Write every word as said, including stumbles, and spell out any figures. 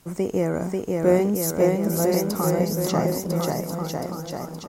of the era, the era, Burns spent the most time in jail, jail, jail, jail.